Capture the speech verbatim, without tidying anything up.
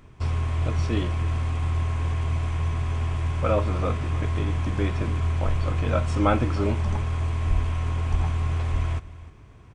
Let's see. What else is a debated point? Okay, that's semantic zoom.